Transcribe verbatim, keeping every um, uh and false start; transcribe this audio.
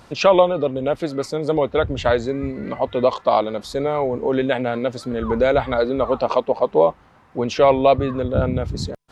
ان شاء الله نقدر ننافس، بس انا زي ما قلت لك مش عايزين نحط ضغط على نفسنا ونقول ان احنا هننافس من البدايه، احنا عايزين ناخدها خطوه خطوه وان شاء الله باذن الله هننافس يعني.